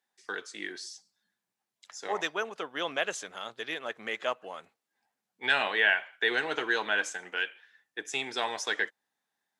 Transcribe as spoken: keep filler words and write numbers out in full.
for its use. So, oh, they went with a real medicine, huh? They didn't like make up one. No, yeah, they went with a real medicine, but it seems almost like a